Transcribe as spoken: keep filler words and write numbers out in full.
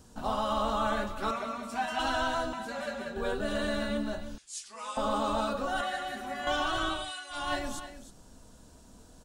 Hard, contented, willing, struggling for our lives.